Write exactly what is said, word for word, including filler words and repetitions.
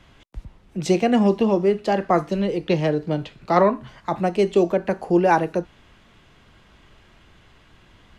যেখানে হতে হবে চার পাঁচ দিনের একটি হ্যারাসমেন্ট, কারণ আপনাকে চৌকাঠটা খুলে আরেকটা